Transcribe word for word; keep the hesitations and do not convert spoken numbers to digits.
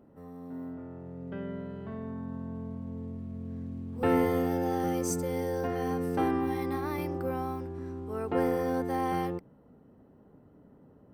Will I still have fun when I'm grown, or will that